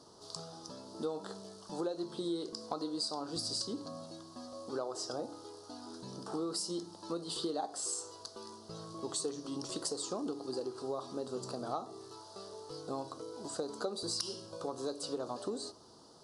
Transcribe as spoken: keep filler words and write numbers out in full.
Donc vous la dépliez en dévissant juste ici, vous la resserrez. Vous pouvez aussi modifier l'axe, donc il s'agit d'une fixation, donc vous allez pouvoir mettre votre caméra. Donc vous faites comme ceci pour désactiver la ventouse.